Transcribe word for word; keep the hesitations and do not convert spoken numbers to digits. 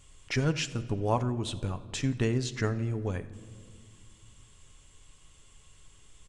judged that the water was about two days' journey away.